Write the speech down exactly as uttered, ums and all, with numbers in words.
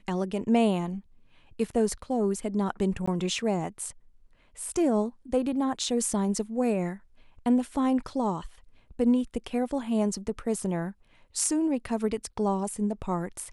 elegant man, if those clothes had not been torn to shreds. Still, they did not show signs of wear, and the fine cloth, beneath the careful hands of the prisoner, soon recovered its gloss in the parts